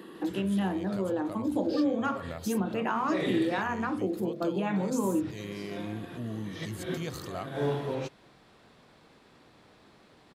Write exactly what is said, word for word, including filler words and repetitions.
Em nền nó vừa làm phấn phủ luôn đó, nhưng mà cái đó thì nó phụ thuộc vào da mỗi người.